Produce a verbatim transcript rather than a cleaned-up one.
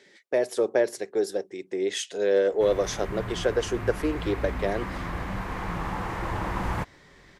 percről percre közvetítést ö, olvashatnak, és ráadásul itt a fényképeken